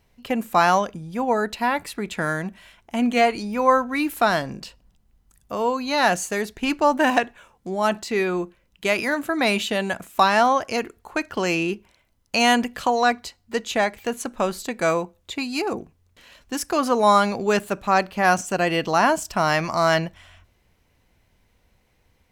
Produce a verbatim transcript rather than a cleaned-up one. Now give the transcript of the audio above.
can file your tax return and get your refund. Oh yes, there's people that want to get your information, file it quickly, and collect the check that's supposed to go to you. This goes along with the podcast that I did last time on